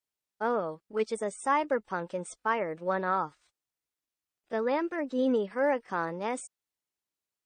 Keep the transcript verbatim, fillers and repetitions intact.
O, which is a cyberpunk-inspired one-off. The Lamborghini Huracan S